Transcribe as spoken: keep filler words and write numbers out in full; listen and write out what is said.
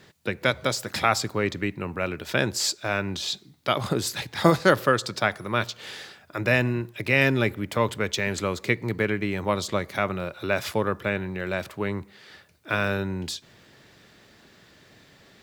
like that that's the classic way to beat an umbrella defense, and that was like that was our first attack of the match. And then again, like we talked about James Lowe's kicking ability and what it's like having a, a left footer playing in your left wing, and